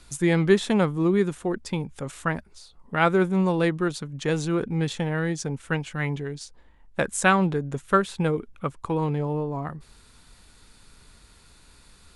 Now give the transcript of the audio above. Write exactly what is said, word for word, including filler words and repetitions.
was the ambition of Louis the fourteenth of France, rather than the labors of Jesuit missionaries and French rangers, that sounded the first note of colonial alarm.